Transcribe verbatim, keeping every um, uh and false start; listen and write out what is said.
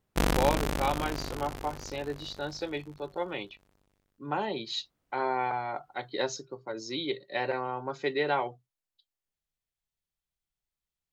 polo e tal, mas uma faixinha da distância mesmo totalmente. Mas a, a, essa que eu fazia era uma federal.